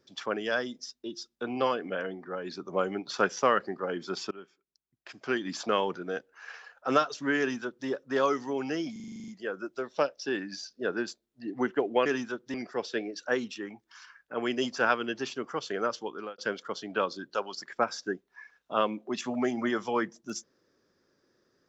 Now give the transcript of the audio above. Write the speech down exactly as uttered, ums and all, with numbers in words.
twenty-eight. It's a nightmare in Graves at the moment. So Thurrock and Graves are sort of completely snarled in it. And that's really the, the, the overall need. You know, the, the fact is, you know, there's we've got one really the Dean crossing, it's aging, and we need to have an additional crossing. And that's what the Lower Thames crossing does. It doubles the capacity, um, which will mean we avoid the